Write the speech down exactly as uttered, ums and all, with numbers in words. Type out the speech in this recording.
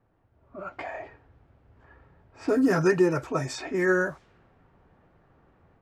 Okay. So yeah, they did a place here.